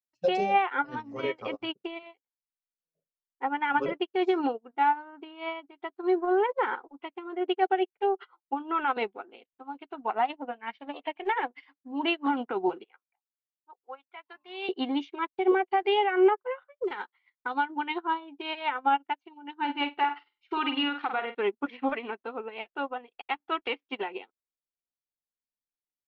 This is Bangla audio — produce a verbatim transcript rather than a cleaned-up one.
যে আজকে হ্যাঁ, আমাদের ঘরের খাবার। এদিকে আ মানে আমাদের বলুন। এদিকে ওই যে মুগ ডাল দিয়ে যেটা তুমি বললে না? ওটাকে আমাদের এদিকে আবার একটু অন্য নামে বলে। তোমাকে তো বলাই হলো না। আসলে এটাকে না মুড়ি ঘন্ট বলি আমরা। তো ওইটা যদি ইলিশ মাছের মাথা দিয়ে রান্না করা হয় না? আমার মনে হয় যে আমার কাছে মনে হয় যে একটা স্বর্গীয় খাবারে পরি পরি পরিণত হলো। এত মানে এত টেস্টি লাগে।